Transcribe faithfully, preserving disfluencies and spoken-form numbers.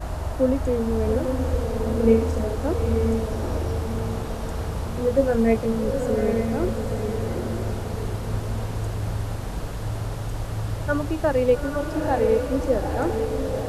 പുളി പിഴിഞ്ഞ വെള്ളം ഇതിലേക്ക് ചേർക്കാം. എന്നിട്ട് നന്നായിട്ട് മിക്സ് ചെയ്തെടുക്കാം. നമുക്ക് ഈ കറിയിലേക്ക് കുറച്ച് കറിവേപ്പില ചേർക്കാം.